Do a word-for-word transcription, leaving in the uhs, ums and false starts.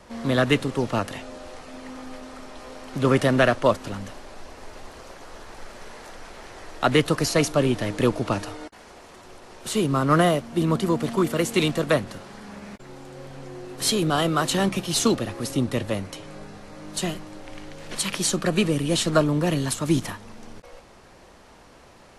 Me l'ha detto tuo padre. Dovete andare a Portland. Ha detto che sei sparita e preoccupato. Sì, ma non è il motivo per cui faresti l'intervento. Sì, ma Emma, c'è anche chi supera questi interventi. C'è... c'è chi sopravvive e riesce ad allungare la sua vita.